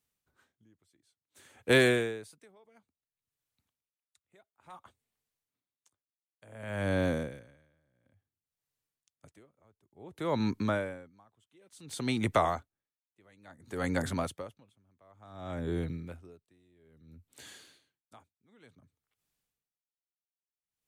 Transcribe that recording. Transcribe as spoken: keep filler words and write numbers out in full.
Lige præcis. Øh, så det håber jeg. Her har... Øh, det var, oh, det var Markus Gertsen, som egentlig bare... Det var ikke engang, det var ikke engang så meget spørgsmål, som han bare har... Øh, hvad hedder det? Øh, nå, nu kan vi læse den om.